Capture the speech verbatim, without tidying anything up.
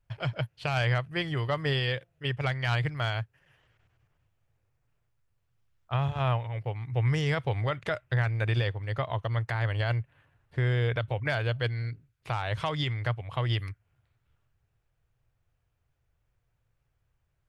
ใช่ครับวิ่งอยู่ก็มีมีพลังงานขึ้นมาอ่าของผมผมมีครับผมก็ก็งานอดิเรกผมเนี่ยก็ออกกำลังกายเหมือนกันคือแต่ผมเนี่ยจะเป็นสายเข้ายิมครับผมเข้ายิม